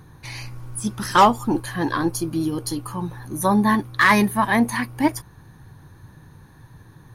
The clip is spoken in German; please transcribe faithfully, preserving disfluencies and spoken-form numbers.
Sie brauchen kein Antibiotikum, sondern einfach ein Tag Bett.